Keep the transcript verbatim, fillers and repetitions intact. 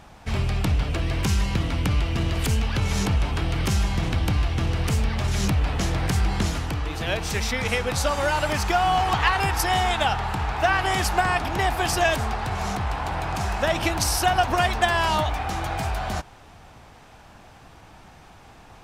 He's urged to shoot here with Sommer out of his goal, and it's in! That is magnificent! They can celebrate now!